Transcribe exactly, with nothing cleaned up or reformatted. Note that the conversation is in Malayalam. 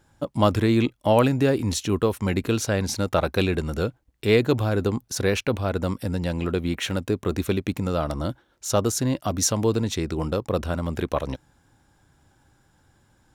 മധുരയിൽ all India institute of medical സയൻസസിന് തറക്കല്ലിടുന്നത് ഏക ഭാരതം, ശ്രേഷ്ഠ ഭാരതം എന്ന ഞങ്ങളുടെ വീക്ഷണത്തെ പ്രതിഫലിപ്പിക്കുന്നതാണെന്ന് സദസ്സിനെ അഭിസംബോധന ചെയ്തുകൊണ്ട് പ്രധാനമന്ത്രി പറഞ്ഞു.